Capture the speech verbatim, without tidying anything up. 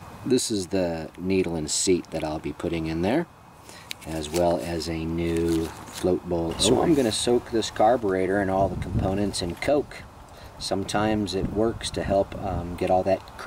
This is the needle and seat that I'll be putting in there, as well as a new float bowl. So I'm going to soak this carburetor and all the components in Coke. Sometimes it works to help um, get all that